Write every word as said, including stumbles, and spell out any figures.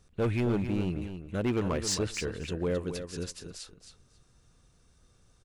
No human being, not even my sister, is aware of its existence.